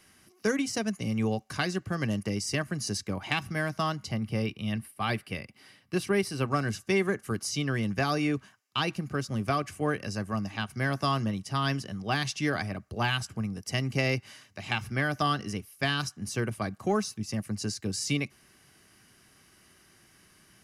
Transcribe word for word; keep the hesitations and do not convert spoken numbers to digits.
thirty-seventh Annual Kaiser Permanente San Francisco Half Marathon, ten K, and five K. This race is a runner's favorite for its scenery and value. I can personally vouch for it as I've run the half marathon many times, and last year I had a blast winning the ten K. The half marathon is a fast and certified course through San Francisco's scenic